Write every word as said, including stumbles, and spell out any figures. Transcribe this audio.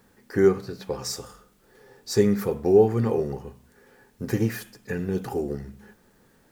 keurt het wasser, zingt van boven onder, drieft in het roem,